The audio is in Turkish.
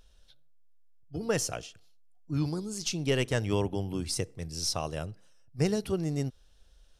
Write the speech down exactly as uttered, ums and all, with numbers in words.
Bu mesaj, uyumanız için gereken yorgunluğu hissetmenizi sağlayan, melatoninin